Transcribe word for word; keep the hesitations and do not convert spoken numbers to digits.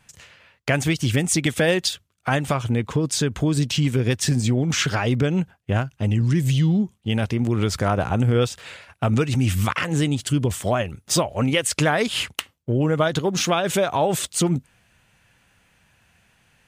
Ganz wichtig, wenn es dir gefällt, einfach eine kurze positive Rezension schreiben, ja, eine Review, je nachdem, wo du das gerade anhörst, ähm, würde ich mich wahnsinnig drüber freuen. So, und jetzt gleich, ohne weitere Umschweife, auf zum